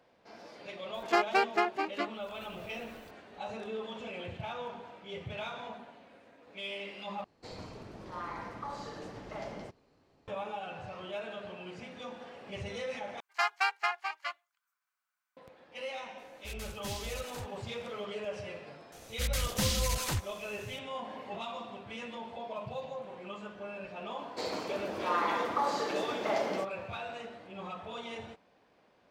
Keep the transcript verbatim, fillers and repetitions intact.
Te conozco el año, eres una buena mujer, has servido mucho en el Estado y esperamos que nos se van a desarrollar en nuestro municipio, que se lleven a cabo. Crea en nuestro gobierno como siempre lo viene haciendo. Siempre nosotros lo que decimos lo vamos cumpliendo poco a poco, porque no se puede dejar, no, pero espero que hoy nos respalde y nos apoye.